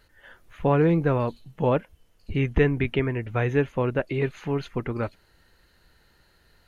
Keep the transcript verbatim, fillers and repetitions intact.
Following the war, he then became an advisor for the Air Force photography.